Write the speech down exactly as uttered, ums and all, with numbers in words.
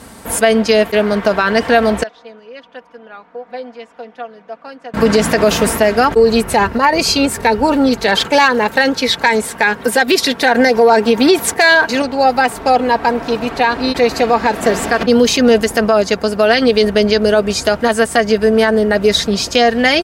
będzie remontowanych. Remont zaczniemy jeszcze w tym roku. Będzie skończony do końca dwudziestego szóstego. Ulica Marysińska, Górnicza, Szklana, Franciszkańska, Zawiszy Czarnego, Łagiewnicka, Źródłowa, Sporna, Pankiewicza i częściowo Harcerska. I musimy występować o pozwolenie, więc będziemy robić to na zasadzie wymiany nawierzchni ściernej.